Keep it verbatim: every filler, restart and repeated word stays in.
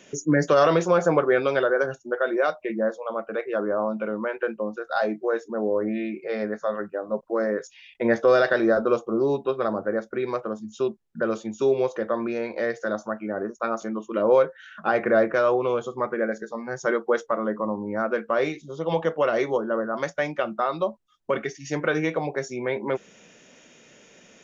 Me estoy ahora mismo desenvolviendo en el área de gestión de calidad, que ya es una materia que ya había dado anteriormente, entonces ahí pues me voy eh, desarrollando pues en esto de la calidad de los productos, de las materias primas, de los, insu de los insumos, que también este, las maquinarias están haciendo su labor, hay crear cada uno de esos materiales que son necesarios pues para la economía del país. Entonces como que por ahí voy, la verdad me está encantando, porque sí siempre dije como que sí me... me